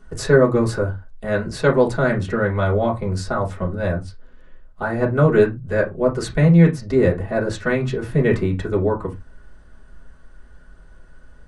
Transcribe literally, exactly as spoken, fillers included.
At Saragossa, and several times during my walking south from thence, I had noted that what the Spaniards did had a strange affinity to the work of